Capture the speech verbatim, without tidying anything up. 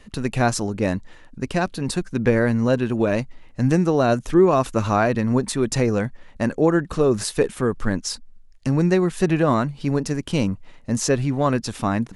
to the castle again. The captain took the bear and led it away, and then the lad threw off the hide and went to a tailor, and ordered clothes fit for a prince. And when they were fitted on, he went to the king, and said he wanted to find